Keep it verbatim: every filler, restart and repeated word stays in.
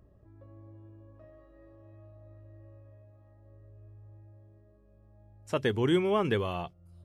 さてボリュームワンでは